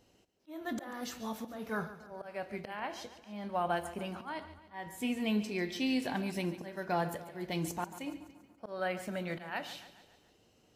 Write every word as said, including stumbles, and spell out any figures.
In the Dash waffle maker. Plug up your Dash, and while that's getting hot, add seasoning to your cheese. I'm using Flavor God's Everything Spicy. Place them in your Dash.